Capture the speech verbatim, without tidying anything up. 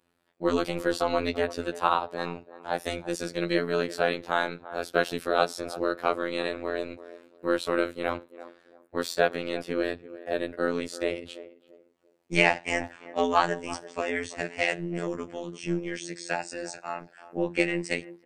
we're looking for someone to get to the top, and I think this is going to be a really exciting time, especially for us since we're covering it and we're in, we're sort of, you know, we're stepping into it at an early stage. Yeah, and a lot of these players have had notable junior successes. Um, we'll get into